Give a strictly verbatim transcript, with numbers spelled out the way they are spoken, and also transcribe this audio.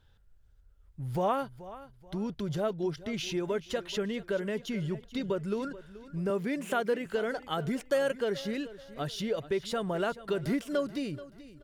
वा! तू तुझ्या गोष्टी शेवटच्या क्षणी करण्याची युक्ती बदलून नवीन सादरीकरण आधीच तयार करशील अशी अपेक्षा मला कधीच नव्हती.